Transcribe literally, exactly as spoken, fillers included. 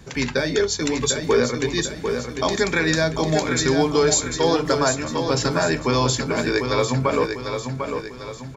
repita y el segundo se puede repetir, aunque en realidad como el segundo es todo el tamaño, no pasa nada y puedo simplemente declarar un valor.